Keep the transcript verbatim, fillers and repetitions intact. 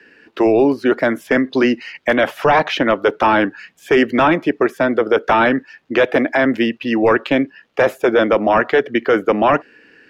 tools, you can simply, in a fraction of the time, save ninety percent of the time, get an M V P working, tested in the market, because the market